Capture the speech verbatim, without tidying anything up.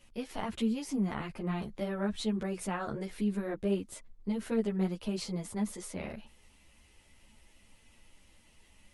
If after using the aconite the eruption breaks out and the fever abates, no further medication is necessary.